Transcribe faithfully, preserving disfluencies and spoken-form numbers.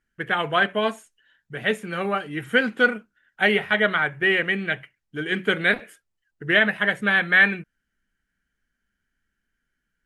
بتاع الباي باس، بحيث ان هو يفلتر اي حاجه معديه منك للانترنت. بيعمل حاجه اسمها مان